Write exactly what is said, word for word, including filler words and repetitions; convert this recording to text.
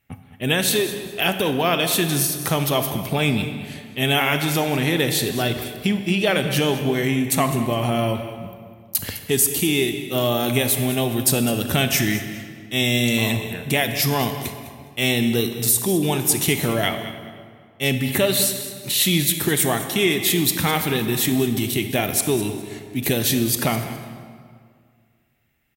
And that shit, after a while, that shit just comes off complaining. And I just don't want to hear that shit. Like, he he got a joke where he talking about how his kid, uh, I guess, went over to another country and oh, yeah. got drunk. And the, the school wanted to kick her out. And because she's Chris Rock's kid, she was confident that she wouldn't get kicked out of school because she was confident.